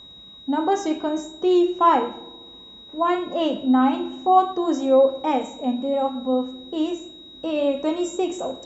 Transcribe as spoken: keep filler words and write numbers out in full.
number sequence T five one eight nine four two zero S and date of birth is twenty six